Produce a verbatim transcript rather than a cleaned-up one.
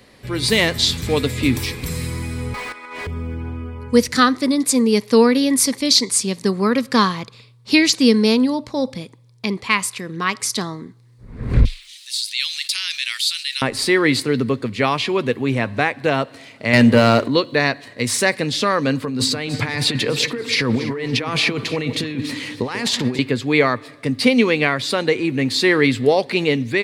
Presents for the future. With confidence in the authority and sufficiency of the Word of God, here's the Emmanuel Pulpit and Pastor Mike Stone. This is the only time in our Sunday night series through the book of Joshua that we have backed up and uh, looked at a second sermon from the same passage of Scripture. We were in Joshua twenty-two last week as we are continuing our Sunday evening series, Walking in Victory.